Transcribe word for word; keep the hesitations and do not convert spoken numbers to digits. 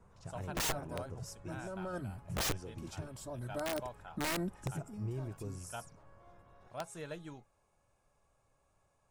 สองพันห้าร้อยหกสิบห้าน้ำมันที่ชานซอนบาทมัน Does it mean because รัสเซียและยู